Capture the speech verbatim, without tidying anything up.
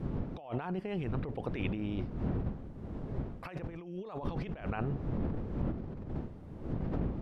ก่อนหน้านี้ก็ยังเห็นตำรวจปกติดีใครจะไปรู้ล่ะว่าเขาคิดแบบนั้น